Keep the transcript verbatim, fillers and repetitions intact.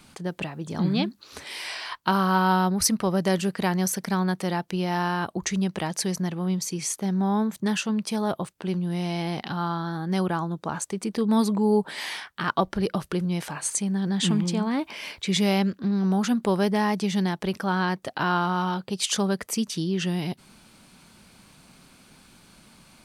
teda pravidelne. Mm-hmm. A musím povedať, že kraniosakrálna terapia účinne pracuje s nervovým systémom v našom tele, ovplyvňuje neurálnu plasticitu mozgu a ovplyvňuje fascie na našom mm-hmm. tele. Čiže môžem povedať, že napríklad keď človek cíti, že